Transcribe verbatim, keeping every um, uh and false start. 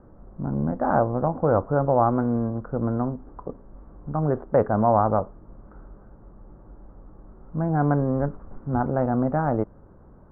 มันไม่ได้ต้องคุยกับเพื่อนเพราะว่ามันคือมันต้องต้อง respect กันเพราะว่าแบบไม่งั้นมันนัดอะไรกันไม่ได้เลย